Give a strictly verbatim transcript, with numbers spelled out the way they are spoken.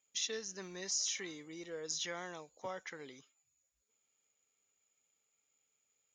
Publishes the Mystery Readers Journal quarterly.